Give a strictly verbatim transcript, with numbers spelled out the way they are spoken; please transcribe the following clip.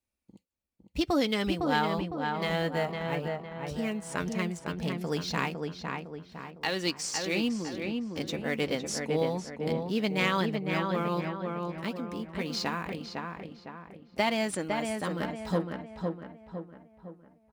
People who know me People well know, me well know that know I that can I sometimes can be painfully shy. shy. I was extremely, extremely introverted in school, school, and even now in even the real world, world, world, I can be pretty shy. That is, unless that is someone poked